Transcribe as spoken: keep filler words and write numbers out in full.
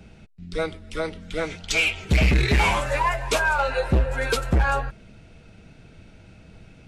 Gun, gun, gun, gun. That girl is a real